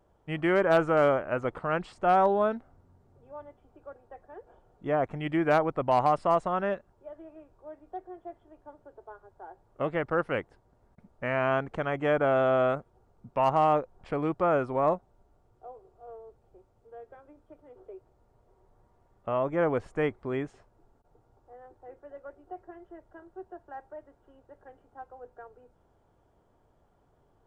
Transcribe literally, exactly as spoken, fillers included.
Can you do it as a as a crunch style one? You want a cheesy gordita crunch? Yeah, can you do that with the Baja sauce on it? Yeah, the gordita crunch actually comes with the Baja sauce. Okay, perfect. And can I get a Baja chalupa as well? Oh, okay. The ground beef chicken and steak. I'll get it with steak, please. And I'm sorry, for the gordita crunch, it comes with the flatbread, the cheese, the crunchy taco with ground beef.